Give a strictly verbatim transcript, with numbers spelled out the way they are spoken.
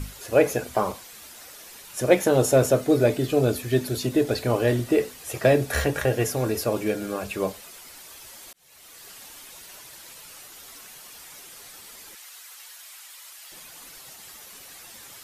C'est vrai que c'est, enfin, c'est vrai que ça, ça, ça pose la question d'un sujet de société parce qu'en réalité, c'est quand même très très récent l'essor du M M A, tu vois.